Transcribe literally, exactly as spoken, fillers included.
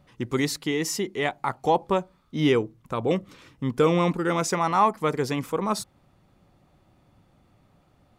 E por isso que esse é a Copa e Eu, tá bom? Então é um programa semanal que vai trazer informações